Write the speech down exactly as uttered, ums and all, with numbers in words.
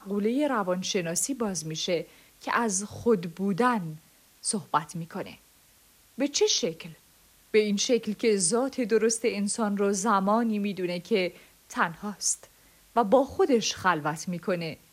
مقوله روانشناسی باز میشه که از خود بودن صحبت میکنه. به چه شکل؟ به این شکل که ذات درست انسان رو زمانی میدونه که تنهاست و با خودش خلوت میکنه